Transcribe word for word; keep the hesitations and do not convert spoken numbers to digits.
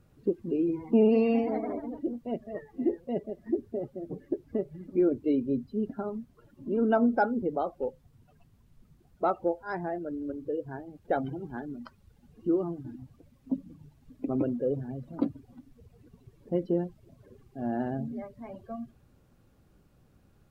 Sedih. Kêu trì kỳ chi không. Nếu nóng tánh thì bỏ cuộc. Bỏ cuộc ai hại mình, mình tự hại. Chồng không hại mình, Chúa không hại, mà mình tự hại thôi. Thấy chưa? À. Dạ thầy, con